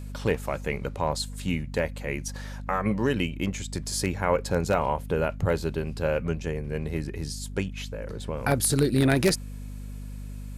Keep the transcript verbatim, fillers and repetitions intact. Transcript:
cliff, I think, the past few decades. I'm really interested to see how it turns out after that President uh, Moon Jae-in and his, his speech there as well. Absolutely, and I guess